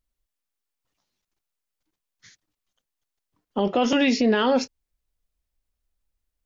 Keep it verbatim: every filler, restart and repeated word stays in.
El cos original està